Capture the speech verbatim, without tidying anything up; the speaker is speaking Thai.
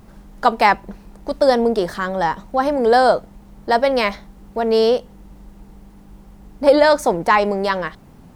กับแกกูเตือนมึงกี่ครั้งแล้วว่าให้มึงเลิกแล้วเป็นไงวันนี้ได้เลิกสมใจมึงยังอะ